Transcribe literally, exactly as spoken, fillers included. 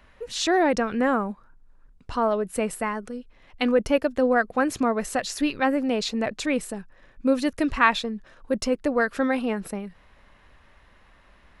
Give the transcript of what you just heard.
Sure, I don't know, Paula would say sadly, and would take up the work once more with such sweet resignation that Teresa, moved with compassion, would take the work from her hands, saying,